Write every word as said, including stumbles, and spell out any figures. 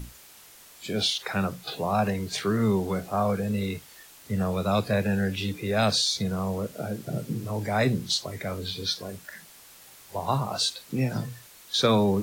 just kind of plodding through without any, you know, without that inner G P S, you know, I, I, no guidance. Like I was just like lost. Yeah. So